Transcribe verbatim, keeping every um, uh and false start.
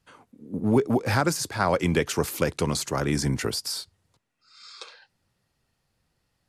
W- w- how does this power index reflect on Australia's interests?